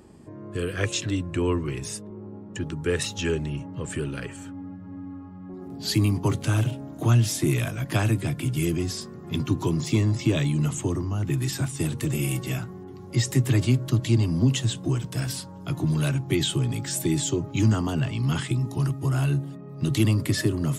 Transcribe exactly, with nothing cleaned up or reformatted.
They're actually doorways to the best journey of your life. Sin importar cuál sea la carga que lleves, en tu conciencia hay una forma de deshacerte de ella. Este trayecto tiene muchas puertas. Acumular peso en exceso y una mala imagen corporal no tienen que ser una